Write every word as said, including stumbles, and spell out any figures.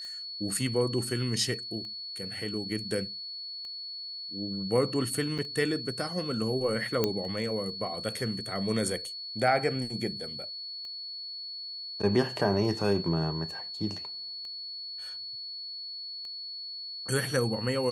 وفي برضه فيلم شقه كان حلو جدا. وبرضه الفيلم التالت بتاعهم اللي هو رحلة أربعمية وأربعة ده كان بتاع منى زكي، ده عجبني جدا بقى. ده بيحكي عن ايه؟ طيب ما, ما تحكي لي. رحلة أربعمية